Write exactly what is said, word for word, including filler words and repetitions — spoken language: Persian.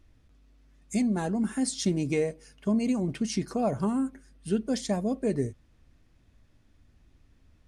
این معلوم هست چی میگه؟ تو میری اون تو چی کار ها؟ زود باش جواب بده.